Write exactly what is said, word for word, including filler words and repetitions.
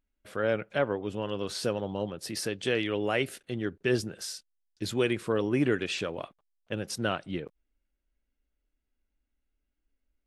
forever was one of those seminal moments. He said, Jay, your life and your business is waiting for a leader to show up, and it's not you.